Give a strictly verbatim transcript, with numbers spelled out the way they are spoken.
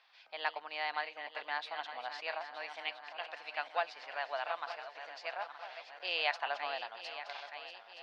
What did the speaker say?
En la Comunidad de Madrid, en determinadas zonas como las sierras, no dicen, no especifican cuál, si Sierra de Guadarrama, si dicen sierra, eh, hasta las nueve de la noche.